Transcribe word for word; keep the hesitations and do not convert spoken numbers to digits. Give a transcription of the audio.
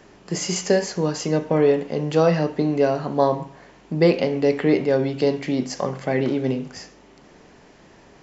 the sisters who are Singaporean enjoy helping their mum bake and decorate their weekend treats on Friday evenings